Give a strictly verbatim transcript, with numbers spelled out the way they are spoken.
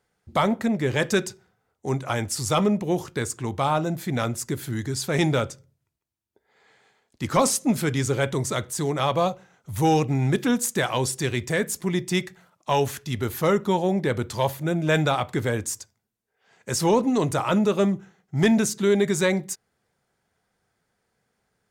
Banken gerettet und ein Zusammenbruch des globalen Finanzgefüges verhindert. Die Kosten für diese Rettungsaktion aber wurden mittels der Austeritätspolitik auf die Bevölkerung der betroffenen Länder abgewälzt. Es wurden unter anderem Mindestlöhne gesenkt,